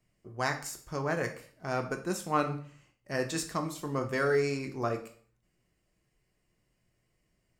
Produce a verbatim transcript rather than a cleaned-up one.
wax poetic. Uh, but this one uh, just comes from a very, like,